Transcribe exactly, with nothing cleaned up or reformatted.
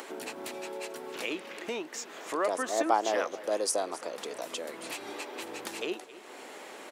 Eight pinks for a pursuit challenge. Everybody knows the bet is done. I'm not going to do that joke. Eight